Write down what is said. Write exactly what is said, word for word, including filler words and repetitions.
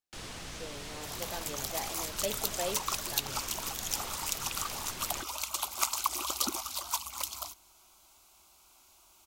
Sí, no, yo también, o sea, en el face to face también.